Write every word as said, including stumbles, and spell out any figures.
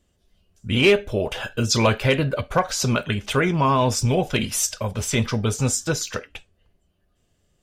The airport is located approximately three miles northeast of the central business district.